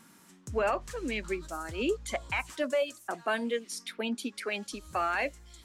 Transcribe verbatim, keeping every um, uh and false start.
Welcome, everybody, to Activate Abundance twenty twenty-five.